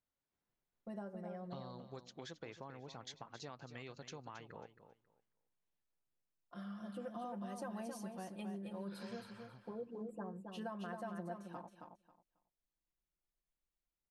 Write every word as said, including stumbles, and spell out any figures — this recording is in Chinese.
味道怎么样呢？嗯，我我是北方人，我想吃麻酱，它没有，它只有麻油。啊，就是哦，麻酱我也喜欢。哎，你我其实我一直想知道麻酱怎么调。